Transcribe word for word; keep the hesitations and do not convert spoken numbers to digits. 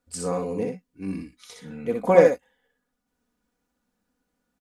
図案をね。うん。で、これ、